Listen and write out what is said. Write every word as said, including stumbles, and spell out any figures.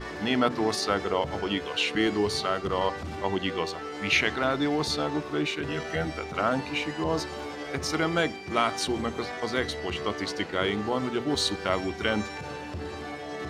Németországra, ahogy igaz Svédországra, ahogy igaz a visegrádi országokra is egyébként, tehát ránk is igaz. Egyszerűen meglátszódnak az, az export statisztikáinkban, hogy a hosszú távú trend